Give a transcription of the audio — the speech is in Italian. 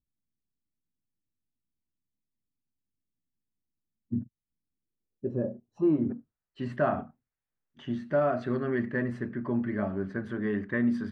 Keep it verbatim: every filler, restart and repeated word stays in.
Esa- Sì, ci sta, ci sta. Secondo me il tennis è più complicato, nel senso che il tennis